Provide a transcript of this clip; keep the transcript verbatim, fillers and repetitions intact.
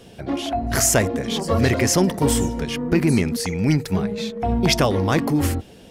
Receitas, marcação de consultas, pagamentos e muito mais. Instala o MyCuf